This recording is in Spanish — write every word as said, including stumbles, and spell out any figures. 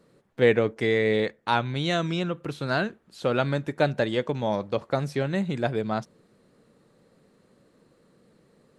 pero que a mí, a mí en lo personal, solamente cantaría como dos canciones y las demás